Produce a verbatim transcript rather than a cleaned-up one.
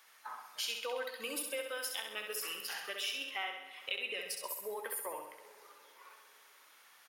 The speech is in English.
She told newspapers and magazines that she had evidence of voter fraud.